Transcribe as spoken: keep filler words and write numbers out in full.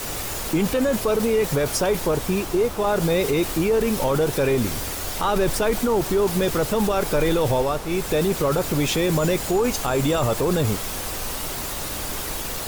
Internet પરની એક website પરથી એકવાર મેં એક ઇયરિંગ ઓર્ડર કરેલી. આ વેબસાઇટનો ઉપયોગ મેં પ્રથમવાર કરેલો હોવાથી તેની પ્રોડક્ટ વિશે મને કોઈ જ આઈડિયા હતો નહીં.